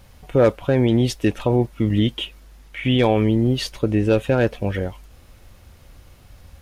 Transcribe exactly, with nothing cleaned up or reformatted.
Peu après ministre des Travaux publics, puis en ministre des Affaires étrangères.